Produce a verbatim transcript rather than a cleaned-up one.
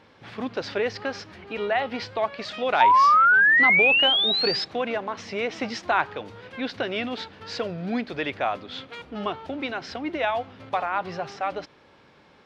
Frutas frescas e leves toques florais. Na boca, o frescor e a maciez se destacam e os taninos são muito delicados. Uma combinação ideal para aves assadas.